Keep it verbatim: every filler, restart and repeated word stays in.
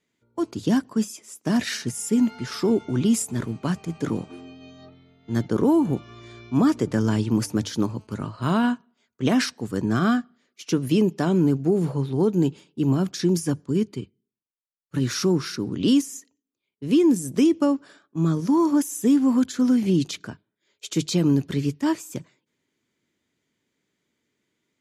От якось старший син пішов у ліс нарубати дров. На дорогу мати дала йому смачного пирога, пляшку вина, щоб він там не був голодний і мав чим запити. Прийшовши у ліс, він здибав малого сивого чоловічка, що чемно привітався